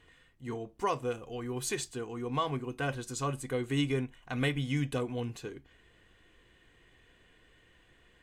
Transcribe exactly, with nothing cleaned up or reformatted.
your brother or your sister or your mum or your dad has decided to go vegan and maybe you don't want to.